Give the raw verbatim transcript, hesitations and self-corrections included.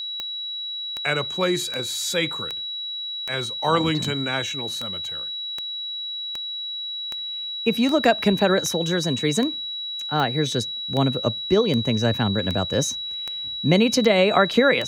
at a place as sacred as Arlington National Cemetery? If you look up Confederate soldiers and treason, uh, here's just one of a billion things I found written about this. Many today are curious